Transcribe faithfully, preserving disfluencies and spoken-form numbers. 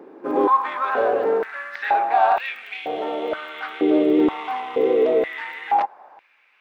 cerca de mí.